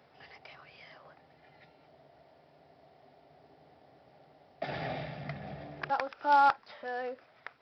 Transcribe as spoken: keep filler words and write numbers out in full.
gonna kill you. That was part two.